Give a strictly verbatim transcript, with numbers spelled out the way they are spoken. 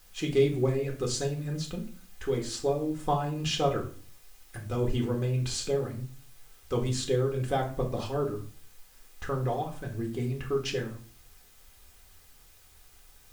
She gave way at the same instant to a slow, fine shudder, and though he remained staring, though he stared in fact but the harder, turned off and regained her chair.